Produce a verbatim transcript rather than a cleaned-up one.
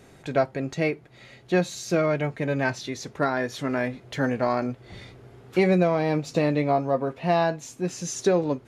it up in tape just so I don't get a nasty surprise when I turn it on. Even though I am standing on rubber pads, this is still